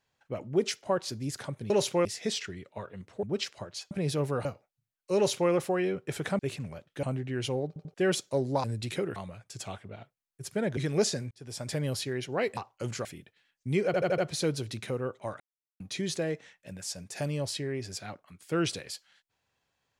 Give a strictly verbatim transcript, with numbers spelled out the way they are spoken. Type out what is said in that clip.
about which parts of these companies' little spoilers history are important, which parts companies over. Oh, a little spoiler for you: if a company they can let go one hundred years old, there's a lot in the decoder drama to talk about. It's been a good. You can listen to the Centennial series right out of Drop Feed. New ep- ep- episodes of Decoder are on Tuesday, and the Centennial series is out on Thursdays.